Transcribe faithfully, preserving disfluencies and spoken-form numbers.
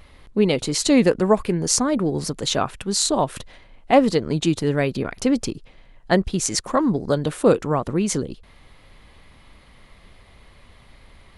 We noticed too that the rock in the sidewalls of the shaft was soft, evidently due to the radioactivity, and pieces crumbled underfoot rather easily.